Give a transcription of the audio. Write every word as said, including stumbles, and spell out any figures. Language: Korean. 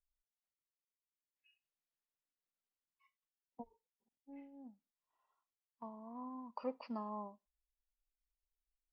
음. 아, 그렇구나.